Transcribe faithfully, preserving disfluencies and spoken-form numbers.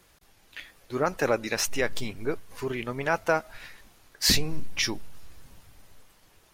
Durante la dinastia Qing fu rinominata Hsin-Chu.